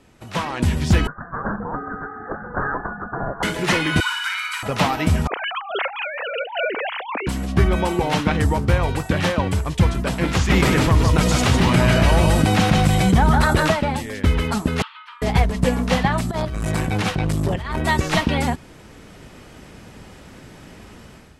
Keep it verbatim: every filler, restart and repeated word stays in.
Fine, you say there's only the body. Bring them along, I hear a bell. What the hell? I'm talking to the M C. They promise not to swell. You know I'm ready. Yeah. Uh, to everything that I bet. When I'm not checking.